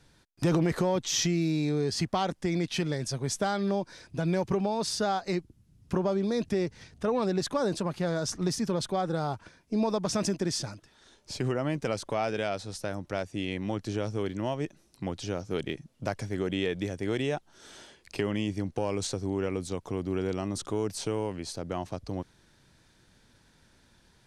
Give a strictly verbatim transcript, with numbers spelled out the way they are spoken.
Diego Mecocci, si parte in eccellenza quest'anno da neopromossa e probabilmente tra una delle squadre insomma, che ha allestito la squadra in modo abbastanza interessante. Sicuramente la squadra sono stati comprati molti giocatori nuovi, molti giocatori da categoria e di categoria, che uniti un po' all'ossatura e allo zoccolo duro dell'anno scorso, visto che abbiamo fatto molto.